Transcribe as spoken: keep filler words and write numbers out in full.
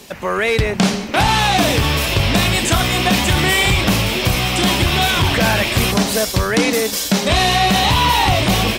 Separated. Hey! Man, you're talking back to me? Take him out! You gotta keep them separated. Hey!